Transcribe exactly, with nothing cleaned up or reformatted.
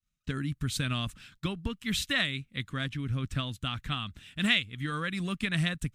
thirty percent off. Go book your stay at graduate hotels dot com. And hey, if you're already looking ahead to